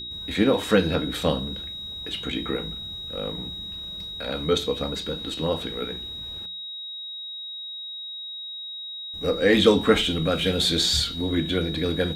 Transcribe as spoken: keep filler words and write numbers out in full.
if you're not friends having fun, it's pretty grim. Um, and most of our time is spent just laughing, really. That age-old question about Genesis, will we do anything together again?